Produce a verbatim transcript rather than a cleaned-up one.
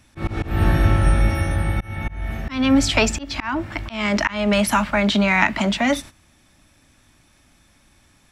My name is Tracy Chow, and I am a software engineer at Pinterest.